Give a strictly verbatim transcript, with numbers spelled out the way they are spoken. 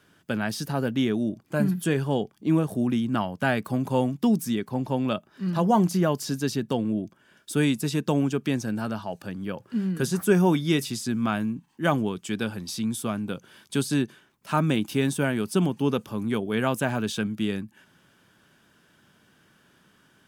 本来是他的猎物，但是最后因为狐狸脑袋空空，肚子也空空了，他忘记要吃这些动物，所以这些动物就变成他的好朋友。嗯、可是最后一页其实蛮让我觉得很心酸的，就是他每天虽然有这么多的朋友围绕在他的身边，